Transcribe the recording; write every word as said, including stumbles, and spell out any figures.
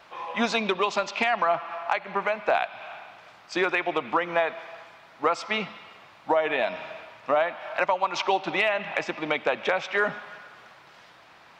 Using the RealSense camera, I can prevent that. See, I was able to bring that recipe right in, right? And if I want to scroll to the end, I simply make that gesture,